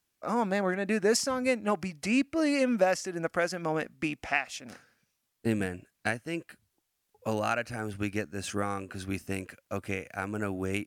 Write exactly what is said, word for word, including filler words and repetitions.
oh man, we're going to do this song again. No, be deeply invested in the present moment. Be passionate. Amen. I think a lot of times we get this wrong because we think, okay, I'm going to wait